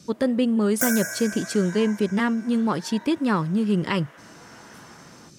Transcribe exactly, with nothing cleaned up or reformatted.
một tân binh mới gia nhập trên thị trường game Việt Nam nhưng mọi chi tiết nhỏ như hình ảnh,